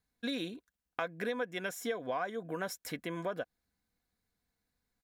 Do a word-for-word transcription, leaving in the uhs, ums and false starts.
ली अग्रिमदिनस्य वायुगुणस्थितिं वद।